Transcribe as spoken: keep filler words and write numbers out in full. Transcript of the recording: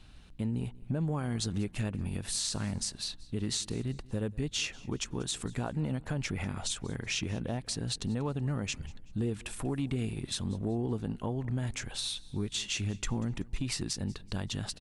In the Memoirs of the Academy of Sciences, it is stated that a bitch which was forgotten in a country house where she had access to no other nourishment lived forty days on the wool of an old mattress which she had torn to pieces and digested.